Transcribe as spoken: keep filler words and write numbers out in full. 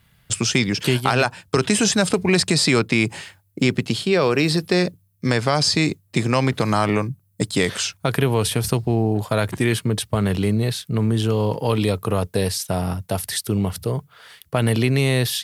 στους ίδιους. Και Αλλά πρωτίστως είναι αυτό που λες και εσύ, ότι η επιτυχία ορίζεται με βάση τη γνώμη των άλλων εκεί έξω. Ακριβώς. Αυτό που χαρακτηρίζουμε τις Πανελλήνιες, νομίζω όλοι οι ακροατές θα ταυτιστούν με αυτό. Οι Πανελλήνιες